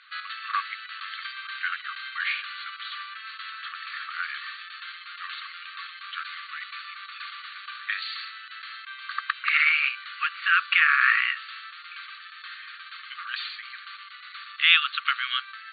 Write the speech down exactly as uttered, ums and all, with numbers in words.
What's up, guys? Hey, what's up, everyone?